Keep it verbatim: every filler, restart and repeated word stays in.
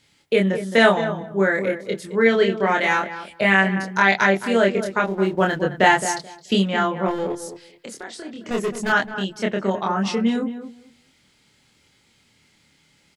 in the film where it, it's really brought out, and I, I feel like it's probably one of the best female roles, especially because it's not the typical ingenue.